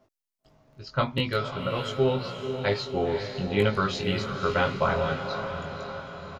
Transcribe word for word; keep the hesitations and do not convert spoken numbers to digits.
This company goes to middle schools, high schools, and universities to prevent violence.